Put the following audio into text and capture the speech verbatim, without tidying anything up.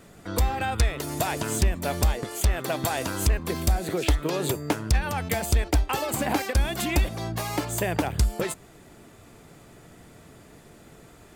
Agora vem, vai, senta, vai, senta, vai, senta e faz gostoso. Ela quer sentar, alô Serra Grande, senta, pois